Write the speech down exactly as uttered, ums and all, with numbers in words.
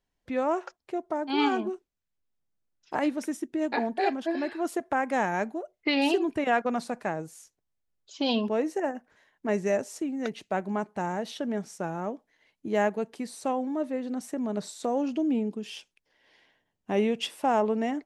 Pior que eu pago Hum, água. Aí você se pergunta, "Ué, mas como é que você paga água se não sim, tem água na sua casa?" sim. Pois é, mas é assim, né? A gente paga uma taxa mensal e água aqui só uma vez na semana, só os domingos. Aí eu te falo, né?